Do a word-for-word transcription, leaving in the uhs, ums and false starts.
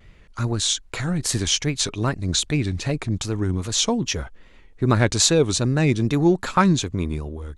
I was carried through the streets at lightning speed and taken to the room of a soldier, whom I had to serve as a maid and do all kinds of menial work.